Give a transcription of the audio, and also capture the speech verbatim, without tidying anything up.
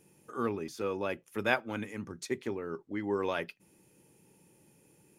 early. So like for that one in particular, we were like